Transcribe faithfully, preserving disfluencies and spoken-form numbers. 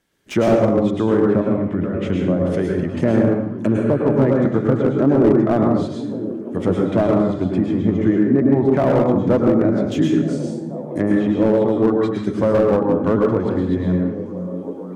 Job on storytelling production by Faith Buchanan, and a special thanks to Professor Emily Thomas. Professor Thomas has been teaching history at Nichols College in Dublin, Massachusetts, and she also works at the Clara Barton Birthplace Museum.